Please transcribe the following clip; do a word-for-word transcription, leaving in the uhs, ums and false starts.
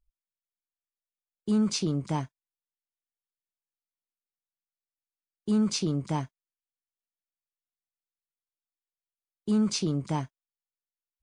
Incinta. Incinta. Incinta.